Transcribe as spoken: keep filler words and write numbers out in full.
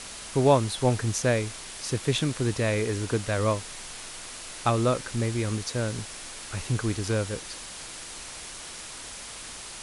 For once, one can say, sufficient for the day is the good thereof. Our luck may be on the turn. I think we deserve it.